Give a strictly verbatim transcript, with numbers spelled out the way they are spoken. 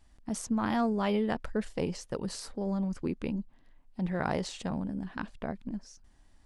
A smile lighted up her face that was swollen with weeping, and her eyes shone in the half-darkness.